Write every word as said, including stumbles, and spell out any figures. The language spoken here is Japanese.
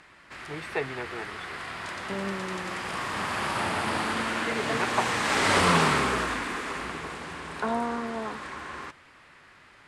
もう一切見なくなりました。うん。テレビなかった。ああ。